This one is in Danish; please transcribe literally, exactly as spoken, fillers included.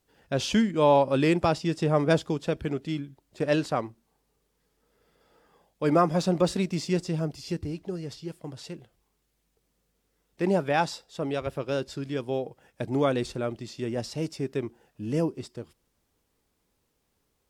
er syg, og, og lægen bare siger til ham, værsgo, tag Panodil til alle sammen. Og Imam Hassan Basri, de siger til ham, de siger, det er ikke noget, jeg siger fra mig selv. Den her vers, som jeg refererede tidligere, hvor at Nuh alayhi salam, de siger, jeg sagde til dem, lav istighfar.